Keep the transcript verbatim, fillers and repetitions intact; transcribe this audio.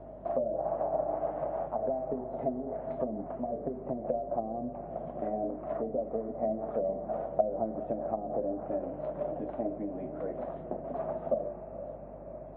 But I got this tank from my fish tank dot com, and they've got great tanks, so I have one hundred percent confidence in this tank being leak free.